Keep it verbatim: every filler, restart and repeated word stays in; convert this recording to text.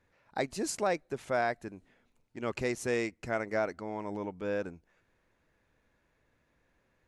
I just like the fact, and, you know, Keisei kind of got it going a little bit, and